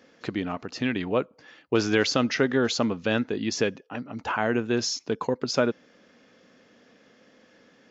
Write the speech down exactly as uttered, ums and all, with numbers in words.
could be an opportunity. What was there some trigger or some event that you said, I'm, I'm tired of this, the corporate side of